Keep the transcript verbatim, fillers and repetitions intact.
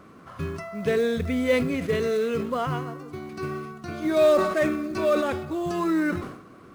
del bien y del mal. Yo tengo la culpa